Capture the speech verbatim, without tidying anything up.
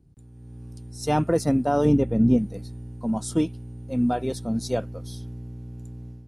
Se han presentado independientes, como Sweet, en varios conciertos.